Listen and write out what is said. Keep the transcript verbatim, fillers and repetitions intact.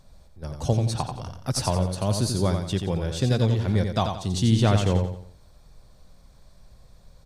空炒嘛，啊炒了炒到四十万，结果呢，现在东西还没有到，景气一下修，